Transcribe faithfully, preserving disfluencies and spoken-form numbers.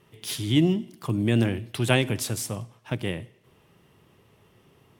긴 겉면을 두 장에 걸쳐서 하게